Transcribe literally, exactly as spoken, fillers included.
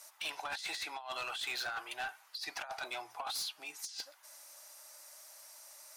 In qualsiasi modo lo si esamina, si tratta di un post-Smith